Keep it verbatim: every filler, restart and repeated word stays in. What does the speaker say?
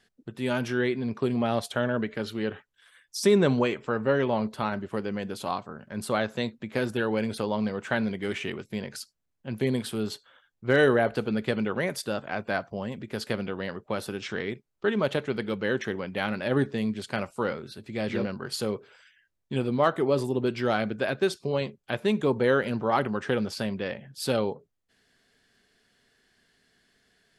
with DeAndre Ayton, including Miles Turner, because we had seen them wait for a very long time before they made this offer. And so I think because they were waiting so long, they were trying to negotiate with Phoenix. And Phoenix was very wrapped up in the Kevin Durant stuff at that point because Kevin Durant requested a trade pretty much after the Gobert trade went down and everything just kind of froze, if you guys yep. remember. So, you know, the market was a little bit dry, but at this point, I think Gobert and Brogdon were traded on the same day. So